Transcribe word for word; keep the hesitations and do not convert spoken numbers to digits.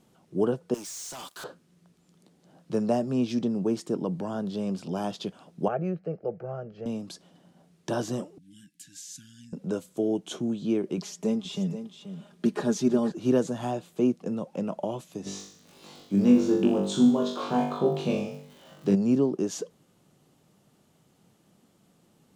What if they suck? Then that means you didn't waste it LeBron James last year. Why do you think LeBron James doesn't want to sign the full two-year extension? Because he don't he doesn't have faith in the in the office. You niggas are doing too much crack cocaine. The needle is